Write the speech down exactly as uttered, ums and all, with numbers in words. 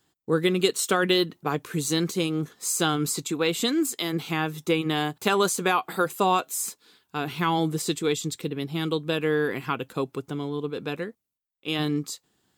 We're going to get started by presenting some situations and have Dana tell us about her thoughts, uh, how the situations could have been handled better and how to cope with them a little bit better. And